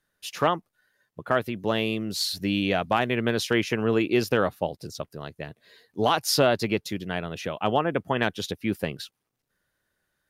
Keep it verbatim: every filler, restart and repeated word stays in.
Trump. McCarthy blames the uh, Biden administration. Really, is there a fault in something like that? Lots uh, to get to tonight on the show. I wanted to point out just a few things.